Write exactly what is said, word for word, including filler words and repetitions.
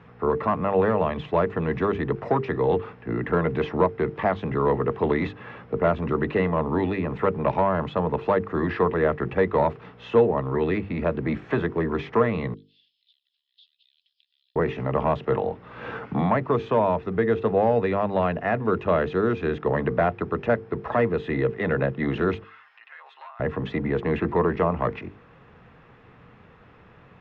for a Continental Airlines flight from New Jersey to Portugal to turn a disruptive passenger over to police. The passenger became unruly and threatened to harm some of the flight crew shortly after takeoff. So unruly, he had to be physically restrained at a hospital. Microsoft, the biggest of all the online advertisers, is going to bat to protect the privacy of internet users. Details live from C B S News reporter John Hartje.